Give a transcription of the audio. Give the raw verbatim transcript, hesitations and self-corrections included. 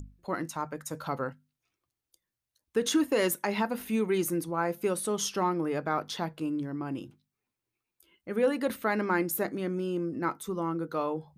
important topic to cover. The truth is, I have a few reasons why I feel so strongly about checking your money. A really good friend of mine sent me a meme not too long ago